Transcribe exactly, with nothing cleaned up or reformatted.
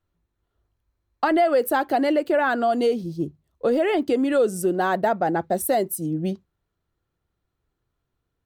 Ọ na-ewete aka n'elekere anọ n'ehihie, ohere nke mmiri ozuzo na-adaba na pasentị iri.